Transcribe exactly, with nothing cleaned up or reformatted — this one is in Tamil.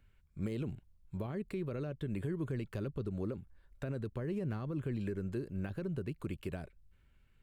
மேலும் வாழ்க்கை வரலாற்று நிகழ்வுகளை கலப்பது மூலம் தனது பழைய நாவல்களிலிருந்து நகர்ந்ததை குறிக்கிறார்.